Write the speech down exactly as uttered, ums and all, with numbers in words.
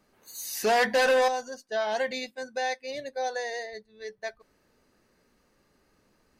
Sutter was a star defensive back in college with the